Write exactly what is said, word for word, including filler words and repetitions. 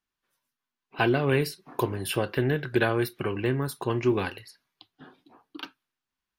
A la vez, comenzó a tener graves problemas conyugales.